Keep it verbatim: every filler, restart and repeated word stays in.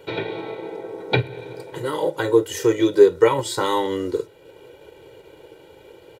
And now I'm going to show you the brown sound